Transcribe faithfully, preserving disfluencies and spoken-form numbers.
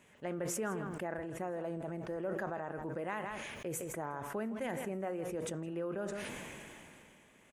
La inversión que ha realizado el Ayuntamiento de Lorca para recuperar esta fuente asciende a dieciocho mil euros